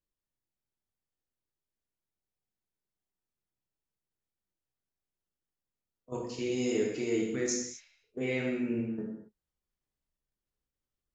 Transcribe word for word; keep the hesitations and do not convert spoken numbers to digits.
Ok, ok, pues em,